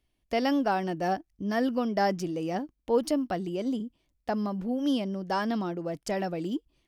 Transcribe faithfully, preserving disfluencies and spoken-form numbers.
ತೆಲಂಗಾಣದ ನಲ್ಗೊಂಡ ಜಿಲ್ಲೆಯ ಪೋಚಂಪಲ್ಲಿಯಲ್ಲಿ ತಮ್ಮ ಭೂಮಿಯನ್ನು ದಾನ ಮಾಡುವ ಚಳವಳಿ